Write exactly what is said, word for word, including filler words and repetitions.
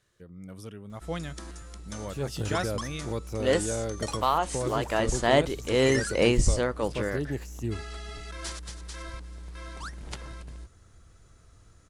взрывы на фоне. Вот. Сейчас, а сейчас ребят, мы... Вот, This я boss, like I said, is a circle jerk.